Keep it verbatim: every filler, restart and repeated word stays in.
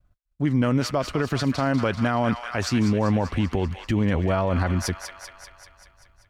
we've known this about Twitter for some time, but now I see more and more people doing it well and having success.